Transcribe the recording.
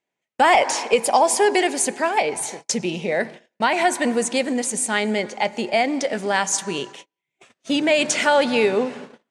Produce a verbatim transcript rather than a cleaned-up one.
But it's also a bit of a surprise to be here. My husband was given this assignment at the end of last week. He may tell you